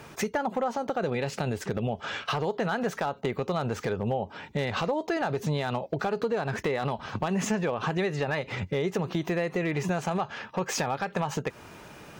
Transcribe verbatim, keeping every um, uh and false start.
ツイッターのフォロワーさんとかでもいらしたんですけども、波動って何ですかっていうことなんですけれども、えー、波動というのは別にあの、オカルトではなくて、あの、ワンネスラジオ初めてじゃない、えー、いつも聞いていただいているリスナーさんは、ホックスちゃん分かってますって、